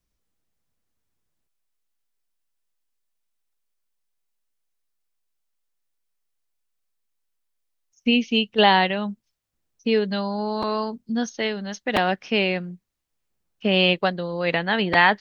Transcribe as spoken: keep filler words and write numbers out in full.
Sí, sí, claro. Si uno, no sé, uno esperaba que, que cuando era Navidad